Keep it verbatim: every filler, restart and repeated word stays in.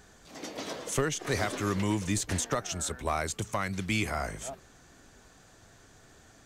First, they have to remove these construction supplies to find the beehive.